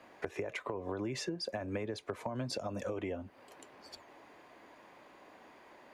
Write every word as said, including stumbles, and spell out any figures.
for theatrical releases and made his performance on the Odeon.